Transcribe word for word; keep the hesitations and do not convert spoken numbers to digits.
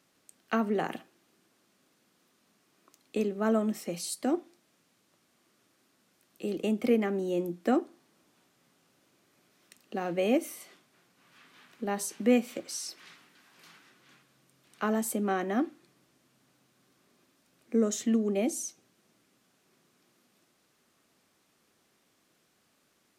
hablar. El baloncesto, el entrenamiento, la vez, las veces, a la semana, los lunes,